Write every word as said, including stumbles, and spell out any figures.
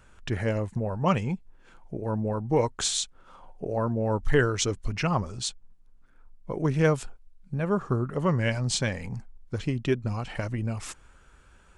to have more money, or more books, or more pairs of pajamas, but we have never heard of a man saying that he did not have enough.